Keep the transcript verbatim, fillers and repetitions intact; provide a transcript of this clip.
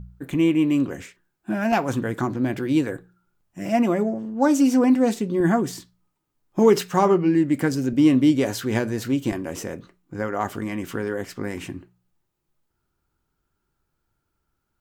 or Canadian English. Uh, that wasn't very complimentary either. Anyway, why is he so interested in your house? Oh, it's probably because of the B and B guests we had this weekend, I said, without offering any further explanation.